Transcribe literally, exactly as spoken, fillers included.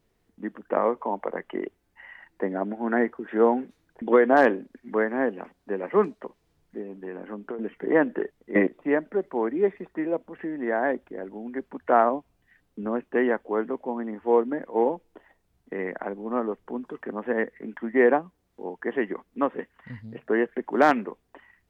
diputados como para que tengamos una discusión buena del, buena del, del asunto, de, del asunto del expediente. Eh, siempre podría existir la posibilidad de que algún diputado no esté de acuerdo con el informe o eh, alguno de los puntos que no se incluyeran o qué sé yo, no sé, uh-huh. Estoy especulando.